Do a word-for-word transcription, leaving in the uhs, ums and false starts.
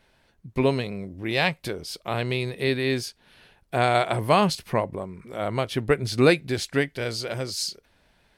blooming reactors. I mean, it is uh, a vast problem. Uh, much of Britain's Lake District has has